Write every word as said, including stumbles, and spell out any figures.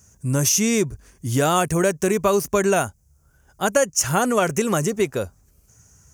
नशीब, या आठवड्यात तरी पाऊस पडला. आता छान वाढतील माझी पिकं.